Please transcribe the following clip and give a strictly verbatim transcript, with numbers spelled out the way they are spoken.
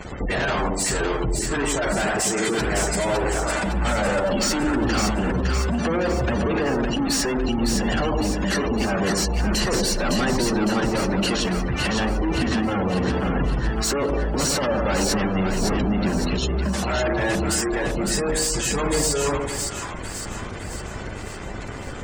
down to finish that back to safety and have all the time. Alright, you seem pretty confident. First, I think I have a few safeties and healthy cooking habits and tips that might be able to help out in the kitchen, and I think you can learn over time. So, let's start off by examining what we do in the kitchen. Alright, man, you see that few tips? Show me some.